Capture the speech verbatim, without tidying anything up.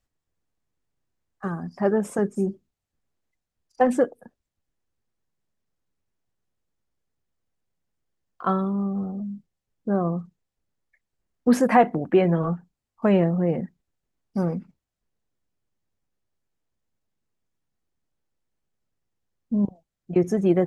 啊，它的设计，但是啊，那种不是太普遍哦。会员会员，嗯嗯，有自己的